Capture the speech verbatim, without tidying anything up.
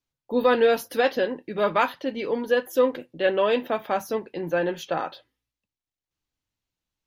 Gouverneur Stratton überwachte die Umsetzung der neuen Verfassung in seinem Staat.